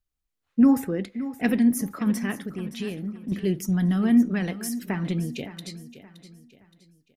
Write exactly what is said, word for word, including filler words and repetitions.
Northward, evidence of contact with the Aegean includes Minoan relics found in Egypt.